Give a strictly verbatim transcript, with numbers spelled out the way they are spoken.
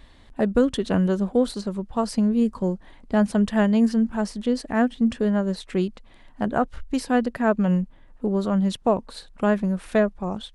I bolted under the horses of a passing vehicle, down some turnings and passages, out into another street, and up beside the cabman, who was on his box, driving a fare past.